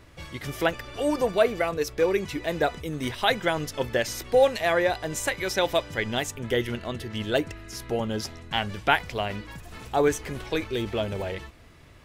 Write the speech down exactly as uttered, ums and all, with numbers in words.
You can flank all the way around this building to end up in the high grounds of their spawn area and set yourself up for a nice engagement onto the late spawners and backline. I was completely blown away.